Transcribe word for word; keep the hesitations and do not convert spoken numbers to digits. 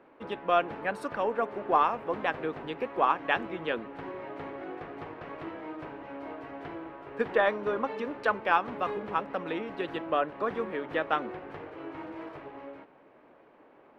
Dịch bệnh, ngành xuất khẩu rau củ quả vẫn đạt được những kết quả đáng ghi nhận. Thực trạng người mắc chứng trầm cảm và khủng hoảng tâm lý do dịch bệnh có dấu hiệu gia tăng.